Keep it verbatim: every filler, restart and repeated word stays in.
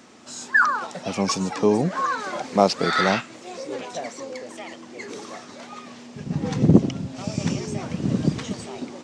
Everyone's in the pool. Most people are.